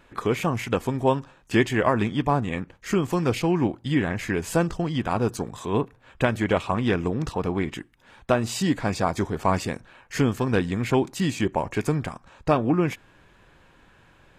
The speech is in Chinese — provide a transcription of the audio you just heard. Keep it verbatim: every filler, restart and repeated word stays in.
可上市的风光，截至二零一八年，顺丰的收入依然是三通一达的总和，占据着行业龙头的位置。但细看下就会发现，顺丰的营收继续保持增长，但无论是